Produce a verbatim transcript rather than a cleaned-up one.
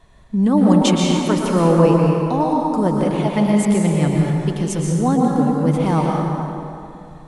No one should ever throw away all good that heaven has given him because of one good withheld.